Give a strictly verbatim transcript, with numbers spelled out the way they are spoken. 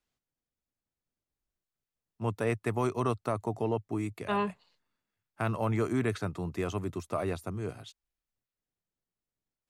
Mutta ette voi odottaa koko loppuikää. Äh. Hän on jo yhdeksän tuntia sovitusta ajasta myöhässä.